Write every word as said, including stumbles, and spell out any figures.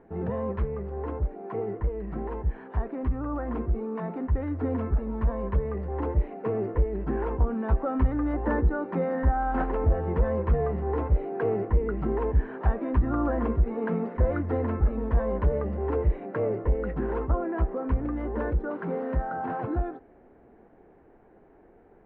I can do anything, I can face anything my way. Ona kwa mene tajokela, I can do anything, face anything my way. Ona kwa mene tajokela.